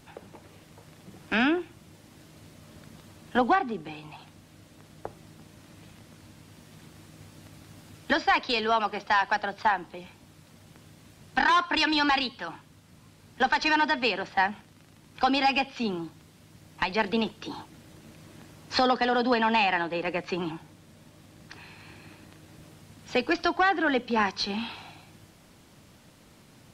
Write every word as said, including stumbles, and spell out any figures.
Mm? Lo guardi bene. Lo sa chi è l'uomo che sta a quattro zampe? Proprio mio marito. Lo facevano davvero, sa? Come i ragazzini, ai giardinetti. Solo che loro due non erano dei ragazzini. Se questo quadro le piace,